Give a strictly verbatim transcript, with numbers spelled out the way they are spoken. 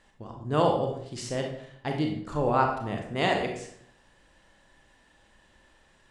Well, no, he said, I didn't co-opt mathematics.